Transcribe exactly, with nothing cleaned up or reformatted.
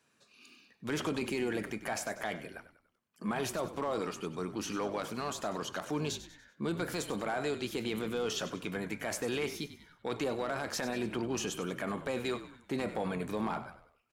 βρίσκονται κυριολεκτικά στα κάγκελα. Μάλιστα, ο πρόεδρος του Εμπορικού Συλλόγου Αθηνών, Σταύρος Καφούνης, μου είπε χθες το βράδυ ότι είχε διαβεβαιώσεις από κυβερνητικά στελέχη ότι η αγορά θα ξαναλειτουργούσε στο λεκανοπέδιο την επόμενη εβδομάδα.